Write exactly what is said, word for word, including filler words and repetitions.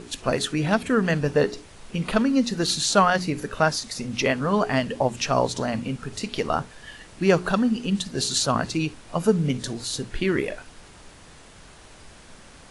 place, we have to remember that in coming into the society of the classics in general, and of Charles Lamb in particular, we are coming into the society of a mental superior.